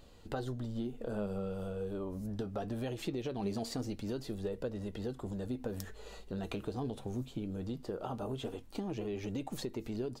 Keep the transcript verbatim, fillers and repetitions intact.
Pas oublier euh, de, bah, de vérifier déjà dans les anciens épisodes si vous n'avez pas des épisodes que vous n'avez pas vus. Il y en a quelques-uns d'entre vous qui me dites « Ah bah oui, j'avais tiens, je découvre cet épisode,